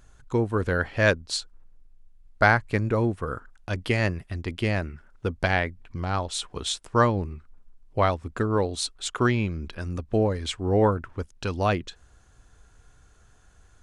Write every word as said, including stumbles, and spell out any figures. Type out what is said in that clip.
over their heads. Back and over, again and again, the bagged mouse was thrown, while the girls screamed and the boys roared with delight.